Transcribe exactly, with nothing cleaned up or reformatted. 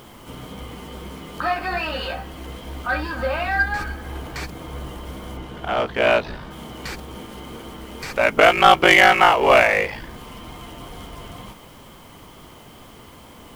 Gregory! Are you there? Oh god. They better not be going that way.